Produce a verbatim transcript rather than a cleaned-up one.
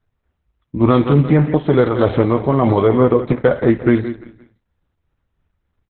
Durante un tiempo se le relacionó con la modelo erótica April.